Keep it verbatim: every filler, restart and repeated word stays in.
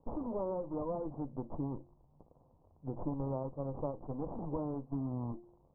this is where I realized that the two, the two A I kind of sucks, and this is where the